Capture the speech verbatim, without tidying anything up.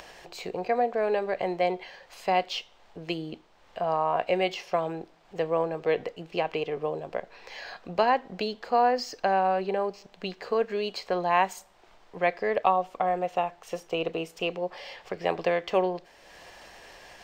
to increment row number and then fetch the uh, image from the row number, the, the updated row number. But because uh, you know, we could reach the last record of our M S Access database table, for example, there are total